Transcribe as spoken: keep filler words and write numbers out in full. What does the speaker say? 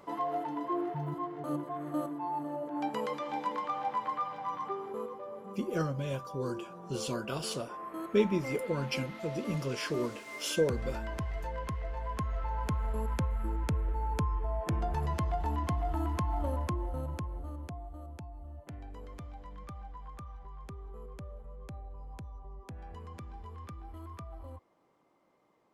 The Aramaic word Zardasa may be the origin of the English word sorb.